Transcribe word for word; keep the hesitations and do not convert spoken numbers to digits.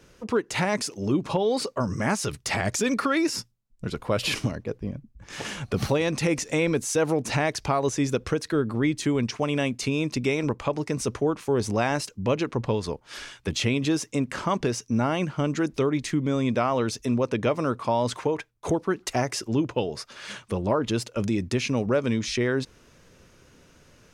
Corporate tax loopholes or massive tax increase? There's a question mark at the end. The plan takes aim at several tax policies that Pritzker agreed to in twenty nineteen to gain Republican support for his last budget proposal. The changes encompass nine hundred thirty-two million dollars in what the governor calls, quote, corporate tax loopholes, the largest of the additional revenue shares